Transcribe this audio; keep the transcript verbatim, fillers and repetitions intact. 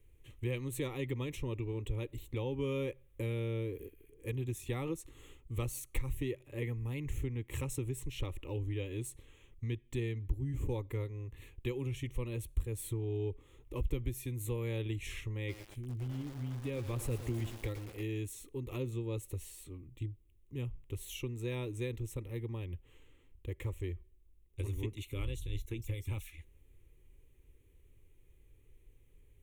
Wir haben uns ja allgemein schon mal drüber unterhalten. Ich glaube, äh, Ende des Jahres, was Kaffee allgemein für eine krasse Wissenschaft auch wieder ist, mit dem Brühvorgang, der Unterschied von Espresso, ob der ein bisschen säuerlich schmeckt, wie, wie der Wasserdurchgang ist und all sowas. Das, die, ja, das ist schon sehr, sehr interessant allgemein, der Kaffee. Also finde ich gar nicht, denn ich trinke keinen Kaffee.